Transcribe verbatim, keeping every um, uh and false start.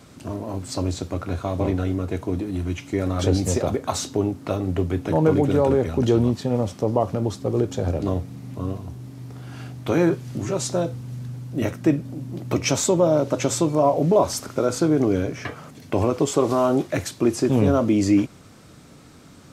No a sami se pak nechávali no. najímat jako děvečky a náhradníci, aby aspoň ten dobytek no, nebo dělali jako dělníci na stavbách nebo stavili přehrady. No, no. To je úžasné, jak ty, to časové, ta časová oblast, které se věnuješ, tohleto srovnání explicitně hmm. nabízí.